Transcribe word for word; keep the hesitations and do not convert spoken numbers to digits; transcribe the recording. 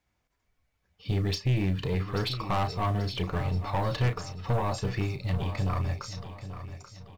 He received a first-class honors degree in politics, philosophy, and economics.